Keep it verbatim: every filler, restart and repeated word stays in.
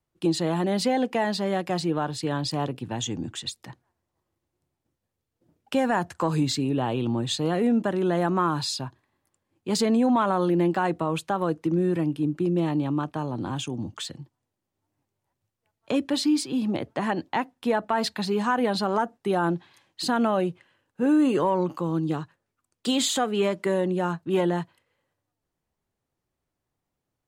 ja hänen selkäänsä ja käsivarsiaan särki väsymyksestä. Kevät kohisi yläilmoissa ja ympärillä ja maassa, ja sen jumalallinen kaipaus tavoitti Myyränkin pimeän ja matalan asumuksen. Eipä siis ihme, että hän äkkiä paiskasi harjansa lattiaan, sanoi hyi olkoon ja kissa vieköön ja vielä